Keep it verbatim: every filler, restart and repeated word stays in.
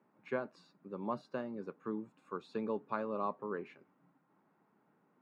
Jets, the Mustang is approved for single pilot operation.